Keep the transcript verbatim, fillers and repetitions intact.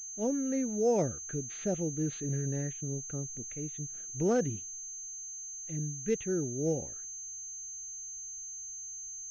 Only war could settle this international complication, bloody and bitter war.